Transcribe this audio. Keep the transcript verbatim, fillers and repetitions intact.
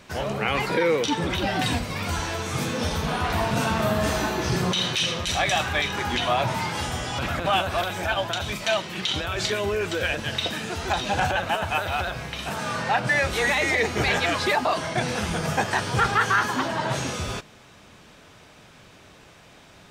Round two. I got faith in you, bud. Come on, let me help, let me help. Now he's gonna lose it. I did it for you. Guys are making him choke.